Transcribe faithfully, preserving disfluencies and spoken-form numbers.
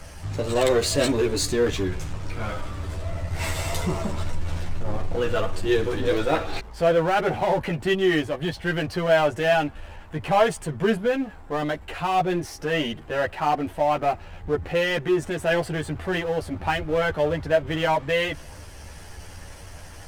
So the lower assembly of a steerage tube. Okay. Alright, I'll leave that up to you, what you do with that. So the rabbit hole continues. I've just driven two hours down the coast to Brisbane, where I'm at Carbon Steed. They're a carbon fibre repair business. They also do some pretty awesome paint work. I'll link to that video up there.